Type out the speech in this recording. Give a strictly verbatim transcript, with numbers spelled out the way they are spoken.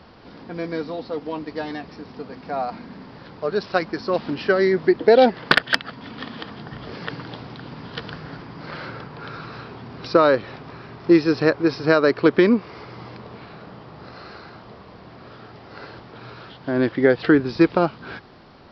and then there's also one to gain access to the car. I'll just take this off and show you a bit better. So this is how, this is how they clip in, and if you go through the zipper,